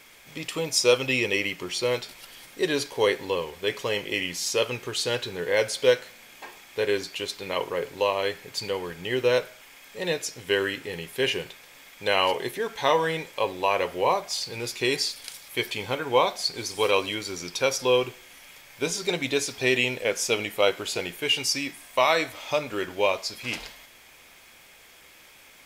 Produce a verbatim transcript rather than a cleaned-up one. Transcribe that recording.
between seventy and eighty percent. It is quite low. They claim eighty-seven percent in their ad spec. That is just an outright lie. It's nowhere near that, and it's very inefficient. Now, if you're powering a lot of watts, in this case, fifteen hundred watts is what I'll use as a test load. This is going to be dissipating at seventy-five percent efficiency, five hundred watts of heat.